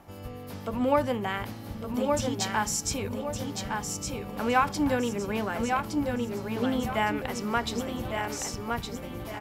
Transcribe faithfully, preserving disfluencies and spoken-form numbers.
But more than that, but they more teach than that, us too. They teach us too. And we often don't even realize. And we often don't even realize. We need them as much as they need them as much as they need them.